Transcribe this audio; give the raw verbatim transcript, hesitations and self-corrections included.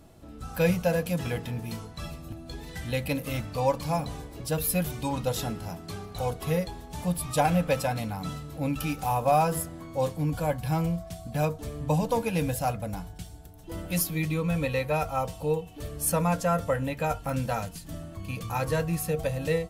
कई तरह के बुलेटिन भी, लेकिन एक दौर था जब सिर्फ दूरदर्शन था और थे कुछ जाने पहचाने नाम। उनकी आवाज़ और उनका ढंग ढब बहुतों के लिए मिसाल बना। इस वीडियो में मिलेगा आपको समाचार पढ़ने का अंदाज कि आज़ादी से पहले